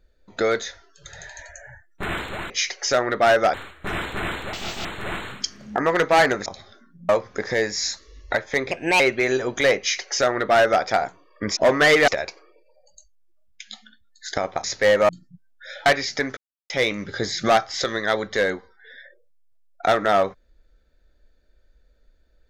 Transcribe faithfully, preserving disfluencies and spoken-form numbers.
Good. So I'm going to buy that. I'm not going to buy another oh, because I think it may be a little glitched. So I'm going to buy that tire. Or maybe I'm dead. Start back spear. I just didn't put tame because that's something I would do. I don't know.